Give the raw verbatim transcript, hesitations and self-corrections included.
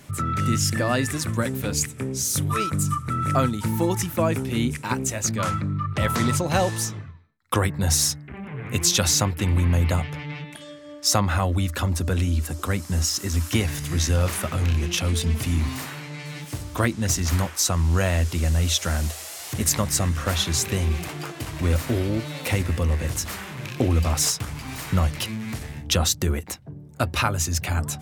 disguised as breakfast. Sweet. Only forty-five p at Tesco. Every little helps. Greatness. It's just something we made up. Somehow we've come to believe that greatness is a gift reserved for only a chosen few. Greatness is not some rare D N A strand. It's not some precious thing. We're all capable of it. All of us. Nike. Just do it. A Palace's cat.